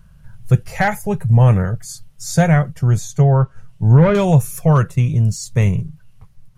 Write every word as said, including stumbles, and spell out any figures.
The Catholic monarchs set out to restore royal authority in Spain.